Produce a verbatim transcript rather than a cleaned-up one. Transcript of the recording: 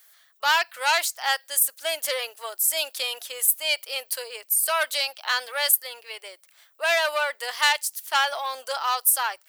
Bark rushed at the splintering wood, sinking his teeth into it, surging and wrestling with it. Wherever the hatchet fell on the outside,